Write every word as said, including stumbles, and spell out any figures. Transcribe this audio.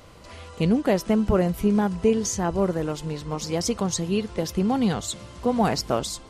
que nunca estén por encima del sabor de los mismos y así conseguir testimonios como estos.